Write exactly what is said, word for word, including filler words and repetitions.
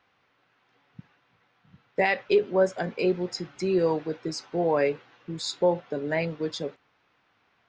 that it was unable to deal with this boy who spoke the language of